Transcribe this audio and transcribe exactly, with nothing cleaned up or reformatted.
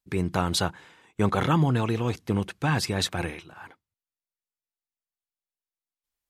pintaansa, jonka Ramone oli loihtinut pääsiäisväreillään.